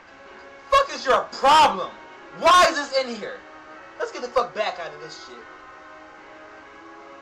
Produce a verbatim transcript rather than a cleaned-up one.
Fuck is your problem? Why is this in here? Let's get the fuck back out of this shit.